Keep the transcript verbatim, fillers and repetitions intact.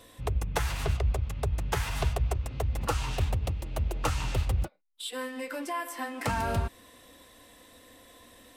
旋律更加参考。